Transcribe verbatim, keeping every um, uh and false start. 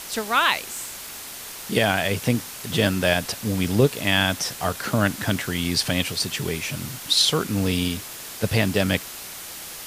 to rise. Yeah, I think, Jen, that when we look at our current country's financial situation, certainly the pandemic